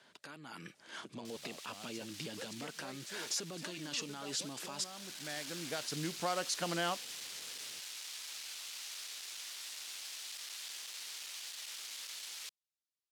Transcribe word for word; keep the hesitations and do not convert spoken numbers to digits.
kanan, mengutip apa yang dia gambarkan sebagai nasionalisme fas. Magnum got some new products coming out.